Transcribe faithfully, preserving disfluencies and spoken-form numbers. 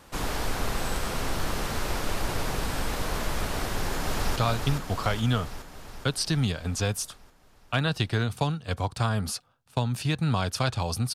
Stahl in Ukraine. Özdemir entsetzt. Ein Artikel von Epoch Times vom vierten Mai zweitausendzwölf.